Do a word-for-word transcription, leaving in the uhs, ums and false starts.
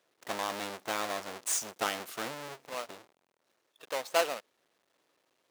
comme en même temps dans un petit time frame. Ouais. C'était ton stage en